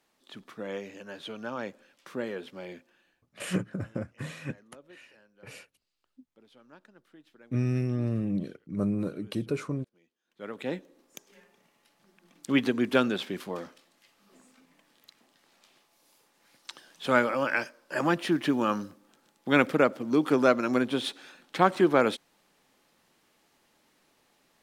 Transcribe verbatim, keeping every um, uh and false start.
to pray, and I, so now I pray as my. and, and I love it, and uh, but so I'm not going to preach, but I'm. Mm, man geht da schon. Is that okay? We did, we've done this before. So I, I, I want you to. Um, we're going to put up Luke eleven. I'm going to just talk to you about a.